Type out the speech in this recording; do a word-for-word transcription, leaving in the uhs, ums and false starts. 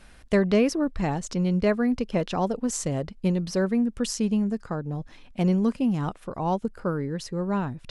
Their days were passed in endeavoring to catch all that was said, in observing the proceeding of the cardinal, and in looking out for all the couriers who arrived.